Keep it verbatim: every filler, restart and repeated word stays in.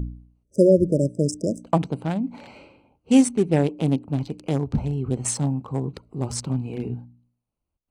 So there we got our first guest onto the phone. Here's the very enigmatic L P with a song called Lost on You.